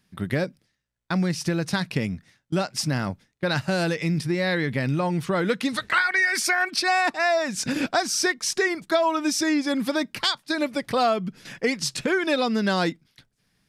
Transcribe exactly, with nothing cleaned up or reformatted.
aggregate. And we're still attacking. Lutz now going to hurl it into the area again. Long throw, looking for Claudio Sanchez. A sixteenth goal of the season for the captain of the club. It's two nil on the night.